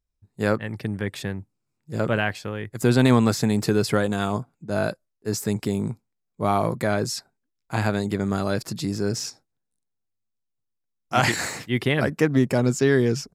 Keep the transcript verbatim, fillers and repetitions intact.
yep. and conviction. Yep. But actually, if there's anyone listening to this right now that is thinking, wow, guys, I haven't given my life to Jesus. You, I, you can. I could be kind of serious.